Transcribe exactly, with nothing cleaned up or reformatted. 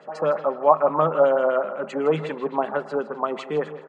a, a, a, a duration with my Hazrat, my Shaykh.